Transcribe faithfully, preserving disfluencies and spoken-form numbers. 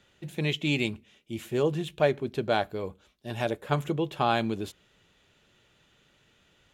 He had finished eating. He filled his pipe with tobacco and had a comfortable time with his